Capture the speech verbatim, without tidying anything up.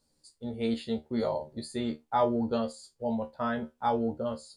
in Haitian Creole. You say arrogance one more time, arrogance.